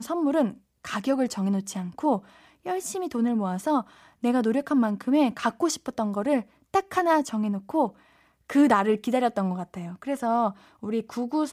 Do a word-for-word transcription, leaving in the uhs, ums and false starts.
선물은 가격을 정해놓지 않고 열심히 돈을 모아서 내가 노력한 만큼의 갖고 싶었던 거를 딱 하나 정해놓고 그 날을 기다렸던 것 같아요. 그래서 우리 구구사